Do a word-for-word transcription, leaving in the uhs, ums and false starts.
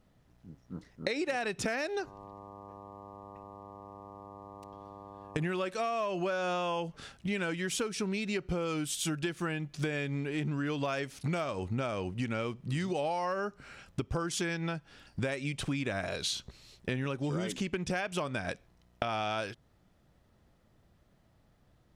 Eight out of ten? And you're like, oh, well, you know, your social media posts are different than in real life. No, no, you know, you are the person that you tweet as. And you're like, well, right. Who's keeping tabs on that? Uh,